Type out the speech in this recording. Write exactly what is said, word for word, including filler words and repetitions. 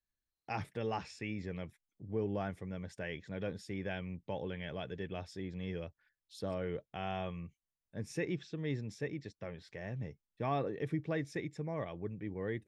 after last season of will learn from their mistakes, and I don't see them bottling it like they did last season either. So, um, and City, for some reason, City just don't scare me. If we played City tomorrow, I wouldn't be worried.